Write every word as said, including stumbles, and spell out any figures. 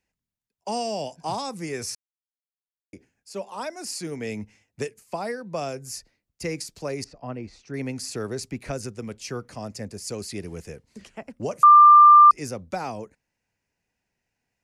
Oh, obvious. So I'm assuming that Firebuds takes place on a streaming service because of the mature content associated with it. Okay. What is about